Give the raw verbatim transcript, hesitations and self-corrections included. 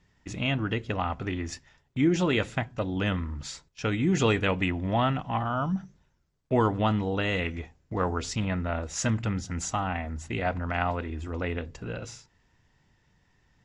and radiculopathies usually affect the limbs. So usually there'll be one arm or one leg where we're seeing the symptoms and signs, the abnormalities related to this.